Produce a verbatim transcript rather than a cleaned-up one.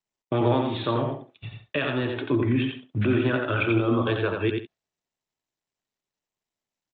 En grandissant, Ernest Auguste devient un jeune homme réservé.